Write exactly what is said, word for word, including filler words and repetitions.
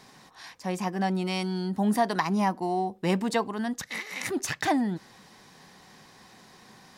저희 작은 언니는 봉사도 많이 하고 외부적으로는 참 착한